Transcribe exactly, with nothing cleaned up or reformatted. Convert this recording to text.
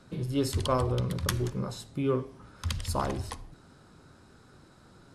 И здесь указываем, это будет у нас spear size.